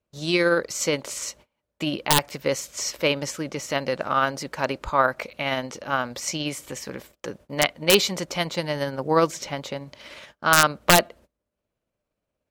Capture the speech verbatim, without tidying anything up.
year since the activists famously descended on Zuccotti Park and um, seized the sort of the na- nation's attention and then the world's attention. Um, but